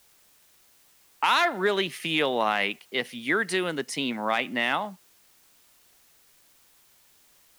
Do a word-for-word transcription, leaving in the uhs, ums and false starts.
I really feel like if you're doing the team right now,